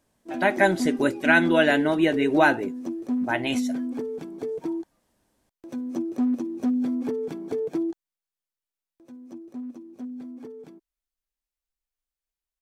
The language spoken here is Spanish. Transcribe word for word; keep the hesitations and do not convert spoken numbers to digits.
Atacan secuestrando a la novia de Wade, Vanessa.